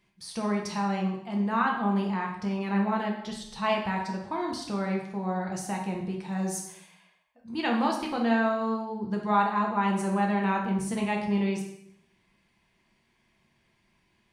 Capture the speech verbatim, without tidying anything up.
storytelling and not only acting. And I want to just tie it back to the Purim story for a second, because, you know, most people know the broad outlines of whether or not in synagogue communities